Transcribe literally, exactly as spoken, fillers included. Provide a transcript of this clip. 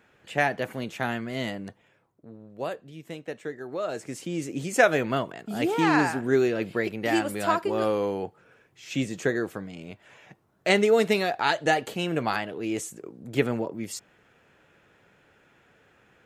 chat definitely chime in. What do you think that trigger was? Because he's he's having a moment. Like yeah. he was really like breaking down and being like, "Whoa, she's a trigger for me." And the only thing I, I, that came to mind, at least, given what we've seen,